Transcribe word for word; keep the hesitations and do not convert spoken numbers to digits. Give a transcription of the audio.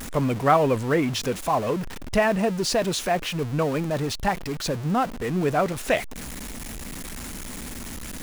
From the growl of rage that followed, Tad had the satisfaction of knowing that his tactics had not been without effect.